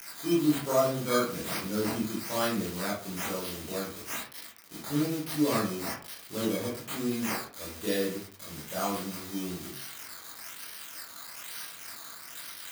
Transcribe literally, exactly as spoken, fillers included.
Susan brought in darkness, and those who could find them wrapped themselves in blankets. Between the two armies lay the hecatombs of dead and the thousands of wounded.